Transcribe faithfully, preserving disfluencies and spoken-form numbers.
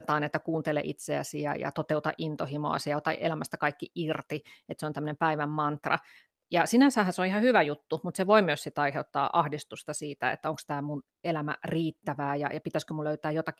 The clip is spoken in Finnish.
että kuuntele itseäsi ja, ja toteuta intohimoasi ja ota elämästä kaikki irti, että se on tämmöinen päivän mantra. Ja sinänsähän se on ihan hyvä juttu, mutta se voi myös sitä aiheuttaa ahdistusta siitä, että onko tämä mun elämä riittävää ja, ja pitäisikö mun löytää jotakin